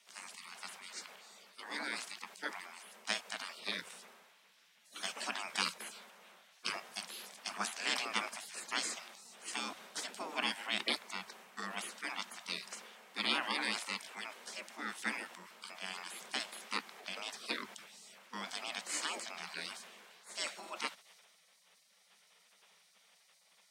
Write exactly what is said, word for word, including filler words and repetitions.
I realized that the problem that, that I have, I couldn't get, and it, it was leading them to frustration. So people would have reacted or responded to that, but I realized that when people are vulnerable and they're in a state that they need help, or they need a change in their life, they hold it